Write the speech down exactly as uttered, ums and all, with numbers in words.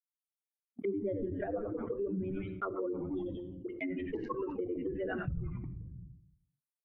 Desde allí trabajo por lo menos a voluntad, defendiendo por los derechos de la mujer.